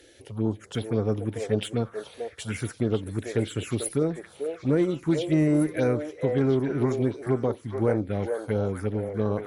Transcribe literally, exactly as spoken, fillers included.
To były wczesne lata dwutysięczne, przede wszystkim rok dwa tysiące szósty. No i później w po wielu różnych próbach i błędach, zarówno